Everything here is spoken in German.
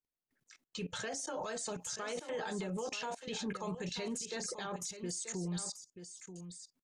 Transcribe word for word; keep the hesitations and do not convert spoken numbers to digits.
Die Presse äußert Zweifel an der wirtschaftlichen Kompetenz des Erzbistums.